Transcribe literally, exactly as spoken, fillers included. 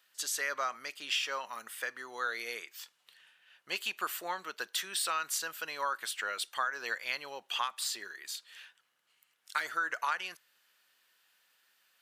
to say about Mickey's show on February eighth. Mickey performed with the Tucson Symphony Orchestra as part of their annual pop series. I heard audience